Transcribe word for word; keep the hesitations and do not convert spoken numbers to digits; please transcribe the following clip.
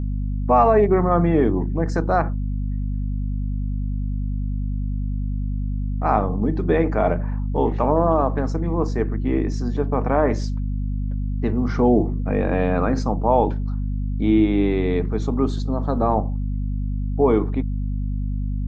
Fala, Igor, meu amigo. Como é que você tá? Ah, muito bem, cara. Ô, tava pensando em você, porque esses dias pra trás teve um show é, é, lá em São Paulo e foi sobre o System of a Down. Pô, eu fiquei.